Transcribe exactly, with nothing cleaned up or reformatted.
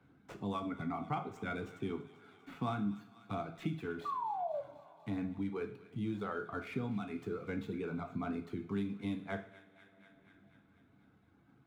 along with our nonprofit status, to fund uh, teachers. And we would use our, our show money to eventually get enough money to bring in ex-